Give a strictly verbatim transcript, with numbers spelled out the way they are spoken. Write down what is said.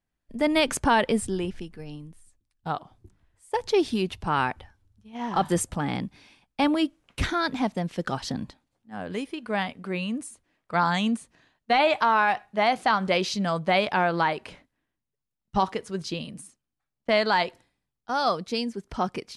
The next part is leafy greens. Oh. Such a huge part yeah. of this plan. And we can't have them forgotten. No, leafy gra- greens, grinds, they are, they're foundational. They are like pockets with jeans. They're like. Oh, jeans with pockets.